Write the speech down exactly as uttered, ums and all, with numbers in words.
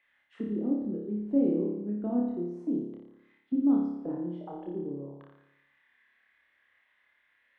Should he ultimately fail in regard to his seed, he must vanish out of the world.